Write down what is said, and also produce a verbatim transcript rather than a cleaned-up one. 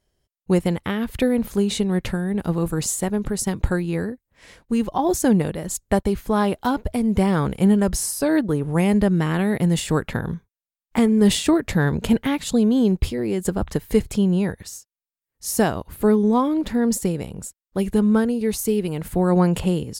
With an after-inflation return of over seven percent per year, we've also noticed that they fly up and down in an absurdly random manner in the short term. And the short term can actually mean periods of up to fifteen years. So for long-term savings, like the money you're saving in four oh one k's